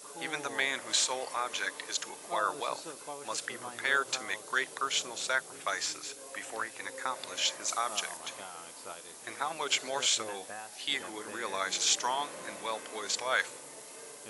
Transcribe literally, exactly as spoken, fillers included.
Even the man whose sole object is to acquire wealth must be prepared to make great personal sacrifices before he can accomplish his object. And how much more so he who would realize a strong and well-poised life.